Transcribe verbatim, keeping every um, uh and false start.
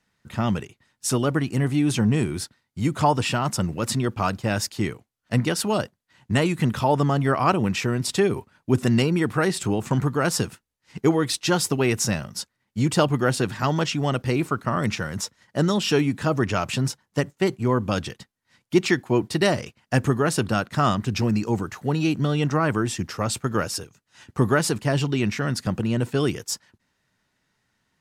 Comedy, celebrity interviews, or news, you call the shots on what's in your podcast queue. And guess what? Now you can call them on your auto insurance too, with the Name Your Price tool from Progressive. It works just the way it sounds. You tell Progressive how much you want to pay for car insurance, and they'll show you coverage options that fit your budget. Get your quote today at Progressive dot com to join the over twenty-eight million drivers who trust Progressive. Progressive Casualty Insurance Company and Affiliates.